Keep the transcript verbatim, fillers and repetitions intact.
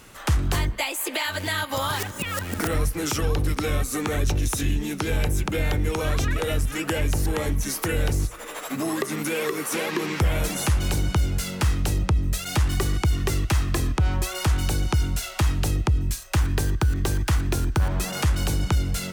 Отдай себя в одного. Красный, желтый для заначки, синий для тебя, милашка. Раздвигай свой антистресс, будем делать эм энд дэнс.